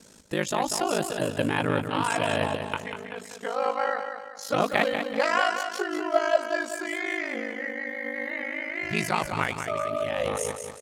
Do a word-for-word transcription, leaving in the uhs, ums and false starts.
There's also, There's also a, a, the matter of unsaid. To discover something okay. as true as the sea. He's off mic. Yeah, he's,